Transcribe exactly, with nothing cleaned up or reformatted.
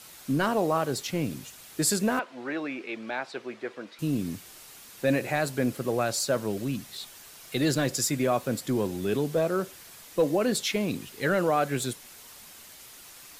not a lot has changed. This is not really a massively different team than it has been for the last several weeks. It is nice to see the offense do a little better, but what has changed? Aaron Rodgers is